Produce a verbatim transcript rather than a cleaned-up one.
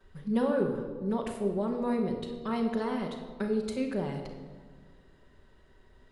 No, not for one moment. I am glad, only too glad.